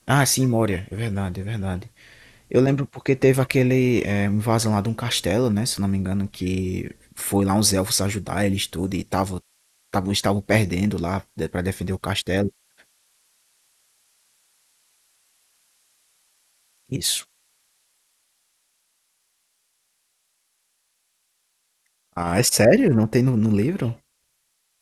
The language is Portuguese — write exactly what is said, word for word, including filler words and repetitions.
Ah, sim, Moria, é verdade, é verdade. Eu lembro porque teve aquele é, invasão lá de um castelo, né? Se não me engano, que foi lá uns elfos ajudar eles tudo e tava, tavam, estavam perdendo lá de- pra defender o castelo. Isso. Ah, é sério? Não tem no, no livro?